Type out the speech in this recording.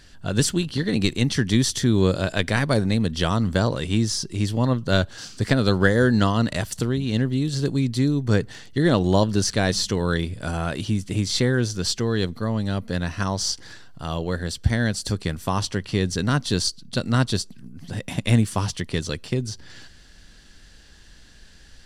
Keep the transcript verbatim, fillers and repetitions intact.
Uh, this week, you're going to get introduced to a, a guy by the name of John Vella. He's he's one of the, the kind of the rare non F three interviews that we do, but you're going to love this guy's story. Uh, he he shares the story of growing up in a house uh, where his parents took in foster kids, and not just not just any foster kids, like kids